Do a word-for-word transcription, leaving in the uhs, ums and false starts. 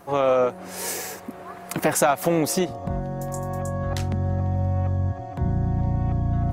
Euh, faire ça à fond aussi.